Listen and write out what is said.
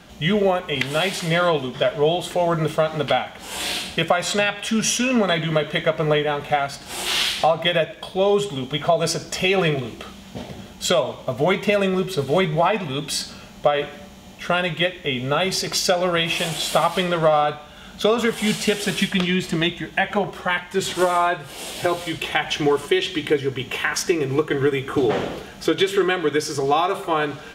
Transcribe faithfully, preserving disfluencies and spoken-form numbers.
You want a nice narrow loop that rolls forward in the front and the back. If I snap too soon when I do my pickup and lay down cast, I'll get a closed loop. We call this a tailing loop. So avoid tailing loops, avoid wide loops by trying to get a nice acceleration, stopping the rod. So those are a few tips that you can use to make your Echo practice rod help you catch more fish, because you'll be casting and looking really cool. So just remember, this is a lot of fun.